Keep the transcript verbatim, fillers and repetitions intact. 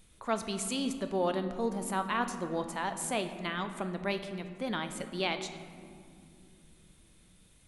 Crosby seized the board and pulled herself out of the water, safe now from the breaking of thin ice at the edge.